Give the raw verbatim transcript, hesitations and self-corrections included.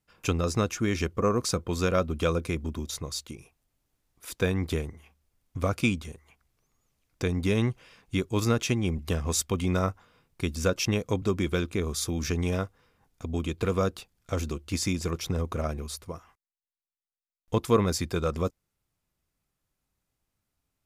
čo naznačuje, že prorok sa pozerá do ďalekej budúcnosti. V ten deň. V aký deň? Ten deň je označením Dňa Hospodina, keď začne obdobie veľkého súženia a bude trvať až do tisícročného kráľovstva. Otvorme si teda dva